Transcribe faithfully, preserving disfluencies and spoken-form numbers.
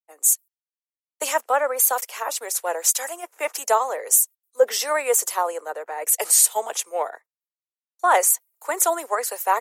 They have buttery soft cashmere sweaters starting at fifty dollars, luxurious Italian leather bags, and so much more. Plus, Quince only works with factories